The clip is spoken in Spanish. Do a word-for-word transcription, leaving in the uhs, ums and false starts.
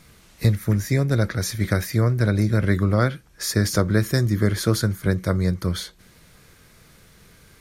En función de la clasificación de la liga regular, se establecen diversos enfrentamientos.